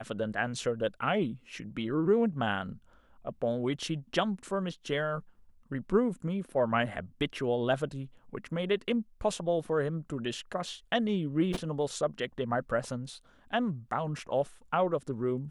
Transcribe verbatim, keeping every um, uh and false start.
evident answer that I should be a ruined man, upon which he jumped from his chair, reproved me for my habitual levity, which made it impossible for him to discuss any reasonable subject in my presence, and bounced off out of the room